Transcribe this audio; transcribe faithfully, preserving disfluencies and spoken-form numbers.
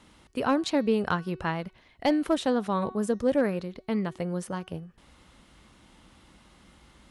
The armchair being occupied, M. Fauchelevent was obliterated and nothing was lacking.